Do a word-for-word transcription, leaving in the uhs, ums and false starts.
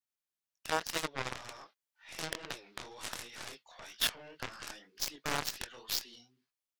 家姐話輕齡道係喺葵涌，但係唔知巴士路線